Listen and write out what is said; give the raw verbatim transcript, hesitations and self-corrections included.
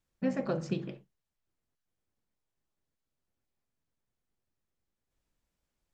¿Qué se consigue?